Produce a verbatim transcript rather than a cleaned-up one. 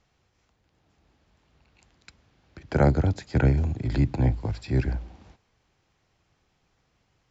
петроградский район элитные квартиры